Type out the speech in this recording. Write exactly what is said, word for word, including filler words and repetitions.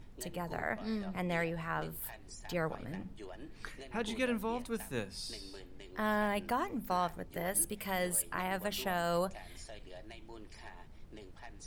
together. Mm. And there you have Dear Woman. How'd you get involved with this? Uh, I got involved with this because I have a show